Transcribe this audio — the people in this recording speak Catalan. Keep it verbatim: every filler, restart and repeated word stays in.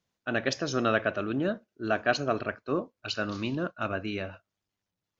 En aquesta zona de Catalunya, la casa del rector es denomina abadia.